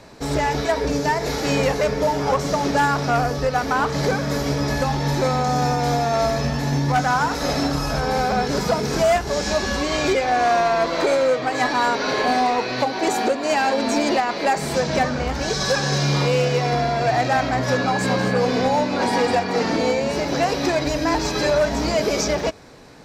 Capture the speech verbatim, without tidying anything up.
C'est un terminal qui répond aux standards de la marque. Donc euh, voilà, euh, nous sommes fiers aujourd'hui euh, que qu'on puisse donner à Audi la place qu'elle mérite. Et euh, elle a maintenant son showroom, ses ateliers. C'est vrai que l'image de Audi, elle est gérée